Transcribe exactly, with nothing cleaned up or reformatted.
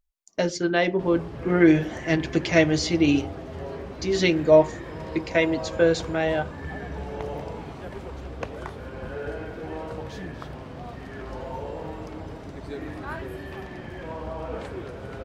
As the neighborhood grew and became a city, Dizengoff became its first mayor.